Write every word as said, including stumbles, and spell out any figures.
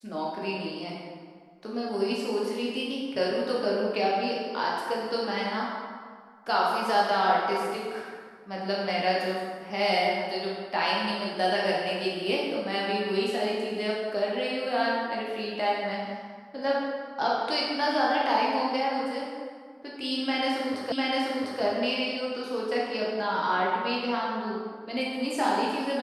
नौकरी नहीं है। तो मैं वही सोच रही थी कि करूँ तो करूँ क्या भी। आजकल तो मैं ना काफी ज्यादा आर्टिस्टिक, मतलब मेरा जो है, मुझे जो टाइम नहीं मिलता था करने के लिए, तो मैं अभी वही सारी चीजें अब कर रही हूँ यार मेरे फ्री टाइम में। मतलब अब तो इतना ज्यादा टाइम हो गया है मुझे, तो तीन महीने से कुछ मैंने से कुछ कर नहीं रही हूँ, तो सोचा कि अपना आर्ट पे ही ध्यान दूँ। मैंने इतनी सारी चीजें